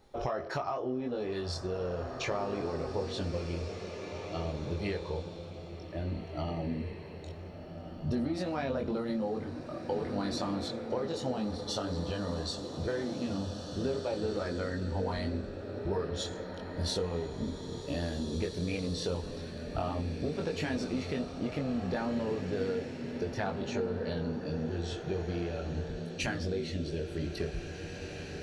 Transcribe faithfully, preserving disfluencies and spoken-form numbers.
Part ka'auila is the trolley or the horse and buggy, um, the vehicle. And um, the reason why I like learning old, old Hawaiian songs, or just Hawaiian songs in general, is very, you know, little by little I learn Hawaiian words, and so, and get the meaning. So um, we'll put the trans. You can you can download the the tablature, and and there's there'll be um, translations there for you too.